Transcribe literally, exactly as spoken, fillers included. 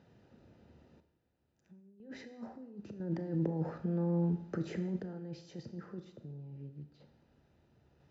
Ее все охуительно, дай бог, но почему-то она сейчас не хочет меня видеть.